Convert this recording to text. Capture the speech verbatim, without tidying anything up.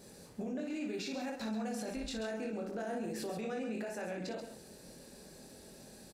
गुंडगिरी वेशीवाड्यात थांबवण्यासाठी शहरातील मतदारांनी स्वाभिमानी विकास आघाडीच्या